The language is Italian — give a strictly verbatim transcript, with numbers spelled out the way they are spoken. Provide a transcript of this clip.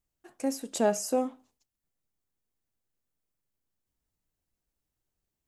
Che è successo?